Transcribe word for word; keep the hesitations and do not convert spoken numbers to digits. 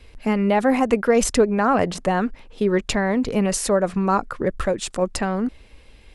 and never had the grace to acknowledge them," he returned in a sort of mock reproachful tone.